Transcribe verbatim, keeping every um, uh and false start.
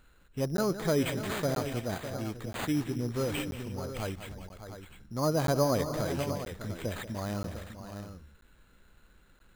He had no occasion to say after that that he had conceived an aversion for my patron. Neither had I occasion to confess my own.